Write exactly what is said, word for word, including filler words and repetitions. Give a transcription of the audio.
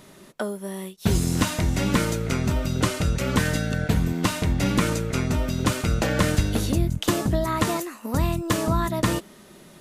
over you.